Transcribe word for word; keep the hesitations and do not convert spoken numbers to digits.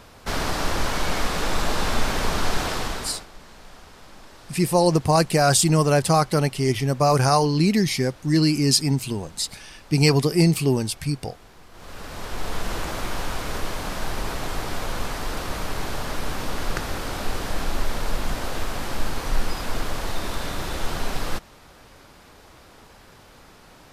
If you follow the podcast, you know that I've talked on occasion about how leadership really is influence, being able to influence people.